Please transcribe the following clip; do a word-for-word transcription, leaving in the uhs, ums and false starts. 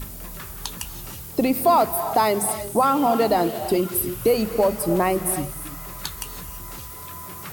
three-fourths times one hundred twenty dey equal to ninety.